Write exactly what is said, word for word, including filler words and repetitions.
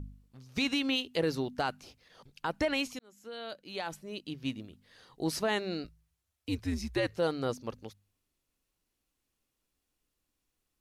видими резултати. А те наистина са ясни и видими. Освен интензитета на смъртността,